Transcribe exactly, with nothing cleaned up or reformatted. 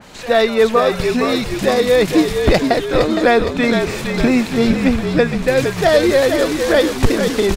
Stay in, please stay in, he's dead already. Please leave him, please don't stay in, you're raping him.